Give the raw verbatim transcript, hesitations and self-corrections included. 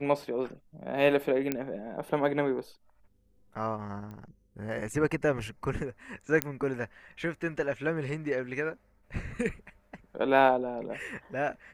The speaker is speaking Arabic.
المصري قصدي، هي اللي في الأجن- افلام اجنبي بس. اه. سيبك انت مش كل ده. سيبك من كل ده. شفت انت الافلام الهندي قبل كده؟ لا لا لا. لا.